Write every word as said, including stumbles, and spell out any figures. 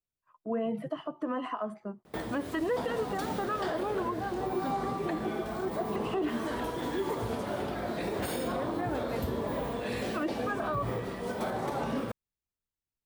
ونسيت احط ملح اصلا. بس الناس يعني كمان طالما الالوان الموضوع حلو. مش فارقه.